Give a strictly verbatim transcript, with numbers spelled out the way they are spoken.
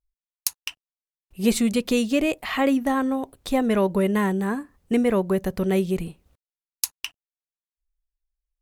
Gĩcunjĩ kĩa igĩrĩ harĩ ithano kĩa mĩrongo ĩnana nĩ mĩrongo ĩtatũ na igĩrĩ.